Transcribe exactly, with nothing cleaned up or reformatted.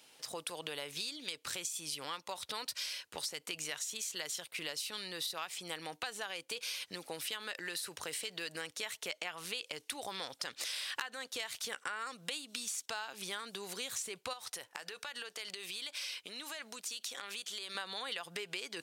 autour de la ville, mais précision importante, pour cet exercice, la circulation ne sera finalement pas arrêtée, nous confirme le sous-préfet de Dunkerque, Hervé Tourmente. À Dunkerque, un Baby Spa vient d'ouvrir ses portes à deux pas de l'hôtel de ville. Une nouvelle boutique invite les mamans et leurs bébés de